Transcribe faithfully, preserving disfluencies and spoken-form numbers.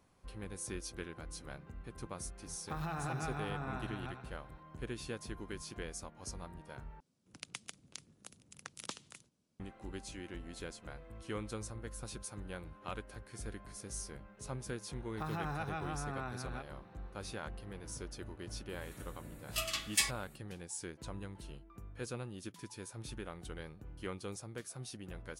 키메네스의 지배를 받지만 페투바스티스 삼 세대의 분기를 일으켜 페르시아 제국의 지배에서 벗어납니다. 독립국의 지위를 유지하지만 기원전 삼백사십삼 년 아르타크세르크세스 삼 세의 침공을 뚫은 카데고 이 세가 패전하여 다시 아케메네스 제국의 지배하에 들어갑니다. 이 차 아케메네스 점령기. 패전한 이집트 제삼십일 왕조는 기원전 삼백삼십이 년까지